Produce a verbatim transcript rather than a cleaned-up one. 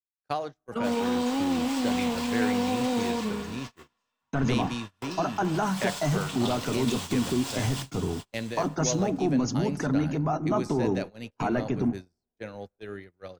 college professors who study the very niches of niches. तर्जुमा और अल्लाह का अहद पूरा करो जब तुम कोई अहद करो और कसमों को मजबूत करने के बाद ना तोड़ो, हालांकि तुम